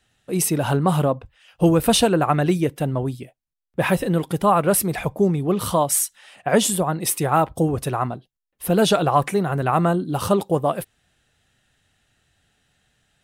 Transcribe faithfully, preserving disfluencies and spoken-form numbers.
الرئيسي لهالمهرب هو فشل العملية التنموية، بحيث أن القطاع الرسمي الحكومي والخاص عجزوا عن استيعاب قوة العمل، فلجأ العاطلين عن العمل لخلق وظائف